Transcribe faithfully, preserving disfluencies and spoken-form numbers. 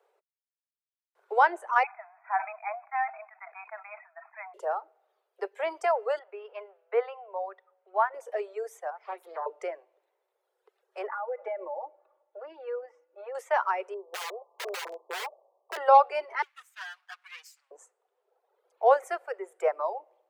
Once items have been entered into the database of the printer, the printer will be in billing mode once a user has logged in. In our demo, we use user I D one to log in and perform operations. Also for this demo,